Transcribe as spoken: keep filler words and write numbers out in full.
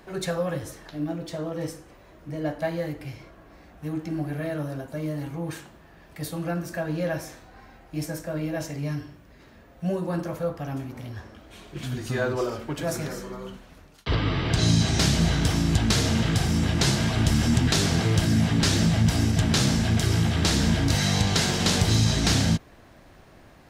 Luchadores, hay más luchadores de la talla de, que, de Último Guerrero, de la talla de Rush, que son grandes cabelleras, y esas cabelleras serían muy buen trofeo para mi vitrina. Muchas felicidades, volador. Muchas gracias. Volador.